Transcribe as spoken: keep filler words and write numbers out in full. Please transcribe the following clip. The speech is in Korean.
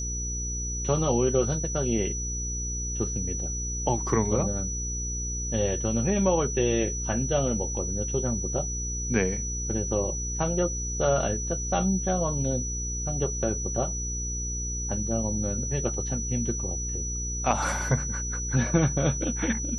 저는 오히려 선택하기 좋습니다. 어, 그런가요? 저는, 예, 저는 회 먹을 때 간장을 먹거든요, 초장보다. 네. 그래서 삼겹살, 알짜 쌈장 없는 삼겹살보다 간장 없는 회가 더 참기 힘들 것 같아요. 아,